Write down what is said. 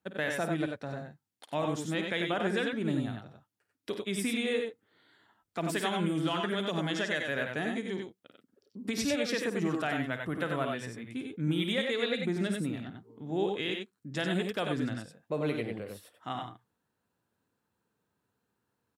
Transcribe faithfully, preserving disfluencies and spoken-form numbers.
पैसा भी लगता है और उसमें कई बार रिजल्ट भी नहीं आता। तो इसीलिए कम से कम न्यूज लॉन्ड्री में तो हमेशा कहते रहते हैं कि जो पिछले विषय से भी जुड़ता है, इनफैक्ट ट्विटर वाले से भी, कि मीडिया केवल एक बिजनेस नहीं है ना, वो एक जनहित का बिजनेस है, पब्लिक इंटरेस्ट। हाँ,